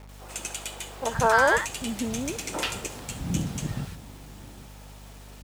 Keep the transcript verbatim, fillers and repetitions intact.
Ajá. Uh-huh.